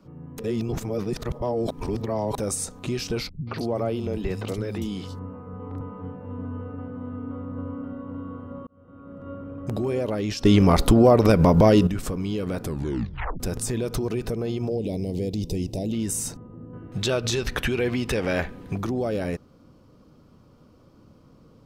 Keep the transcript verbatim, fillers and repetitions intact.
Ei nuk më dhiftë pa u krudratës, kishte shkruar ai në letrën e ri. Guerra ishte i martuar dhe baba i dy fëmijëve të vëllë, të cilët u rritën në Imola në veri të Italisë. Gjatë gjithë këtyre viteve, gruaja e